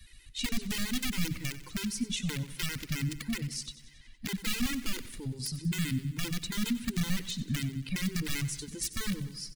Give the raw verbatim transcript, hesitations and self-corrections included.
She was riding at anchor close inshore farther down the coast, and following boatfuls of men were returning from the merchantmen carrying the last of the spoils.